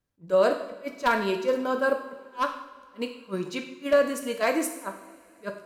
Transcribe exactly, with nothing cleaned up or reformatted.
दर खेपे चानयेचेर नदर पडटा आनी खंयची पिडा दिसली काय दिसता. व्यक्ती